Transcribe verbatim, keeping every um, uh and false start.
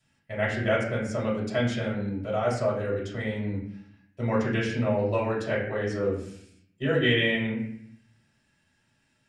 And actually, that's been some of the tension that I saw there between the more traditional lower tech ways of irrigating